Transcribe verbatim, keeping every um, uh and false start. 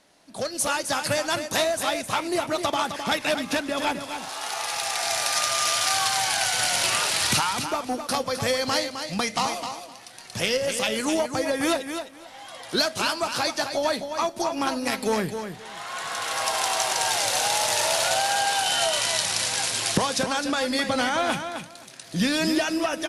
ขนทรายจากเครนนั้นเทใส่ทำเนียบรัฐบาลให้เต็มเช่นเดียวกันถามว่าบุกเข้าไปเทไหมไม่ต้องเทใส่รั้วไปเรื่อยๆแล้วถามว่าใครจะโกยเอาพวกมันไงโกยเพราะฉะนั้นไม่มีปัญหายืนยันว่าจะ